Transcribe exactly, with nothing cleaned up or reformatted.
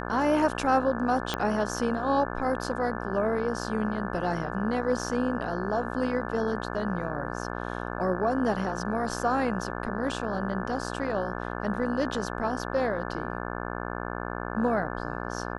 I have travelled much, I have seen all parts of our glorious Union, but I have never seen a lovelier village than yours, or one that has more signs of commercial and industrial and religious prosperity. More applause.